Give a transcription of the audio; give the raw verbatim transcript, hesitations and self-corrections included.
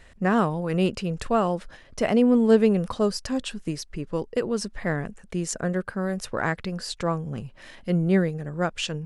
Now, in eighteen twelve, to anyone living in close touch with these people, it was apparent that these undercurrents were acting strongly and nearing an eruption.